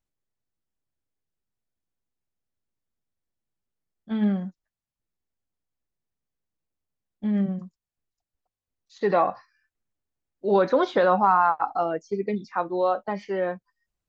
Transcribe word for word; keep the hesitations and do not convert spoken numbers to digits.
嗯嗯，是的。我中学的话，呃，其实跟你差不多，但是